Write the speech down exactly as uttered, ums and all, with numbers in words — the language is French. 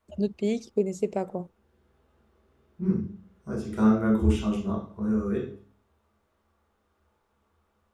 un autre pays qu'ils connaissaient pas, quoi. Hmm. Ouais, c'est quand même un gros changement. Oui, oui, oui.